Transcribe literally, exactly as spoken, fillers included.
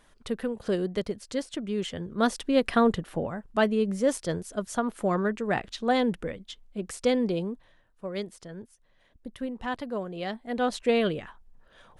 to conclude that its distribution must be accounted for by the existence of some former direct land bridge, extending, for instance, between Patagonia and Australia,